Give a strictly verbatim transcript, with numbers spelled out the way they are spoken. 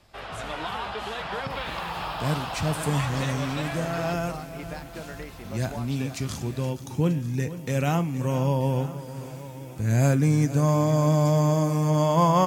در کف حیدر یعنی که خدا کل ارم را بلی داد.